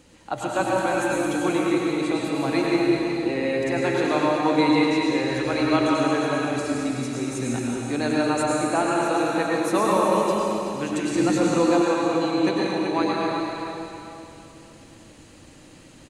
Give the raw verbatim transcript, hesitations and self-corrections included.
A przy okazji, szczególnie w tym miesiącu Maryny, e, chciałem także Wam powiedzieć, e, że Maryna bardzo zależy na miłości blisko jej syna. I ona jest dla nas kapitalnym wzorem tego, co robić, by rzeczywiście nasza droga była w tego powołania